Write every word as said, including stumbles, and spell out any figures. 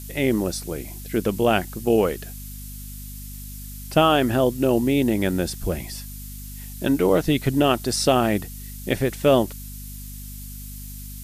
aimlessly through the black void. Time held no meaning in this place, and Dorothy could not decide if it felt